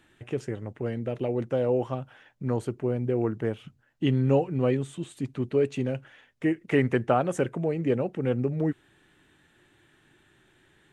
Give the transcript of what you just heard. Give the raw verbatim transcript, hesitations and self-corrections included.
que hacer, no pueden dar la vuelta de hoja, no se pueden devolver. Y no, no hay un sustituto de China que, que intentaban hacer como India, ¿no? Poniendo muy